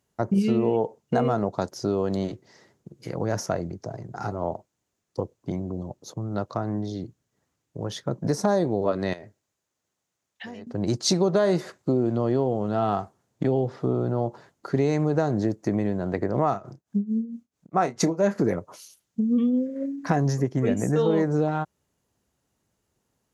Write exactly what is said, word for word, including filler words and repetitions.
カツオ、生のカツオにお野菜みたいな、あの、トッピングの、そんな感じ。美味しかった。で、最後はね、はい、えっとね、いちご大福のような洋風のクレームダンジュっていうメニューなんだけど、まあ、うん、まあ、いちご大福だよ。うん、感じ的にはね。で、それざ